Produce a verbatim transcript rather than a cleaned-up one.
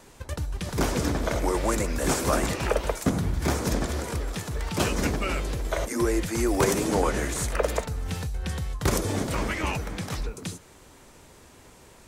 We're winning this fight. U A V awaiting orders.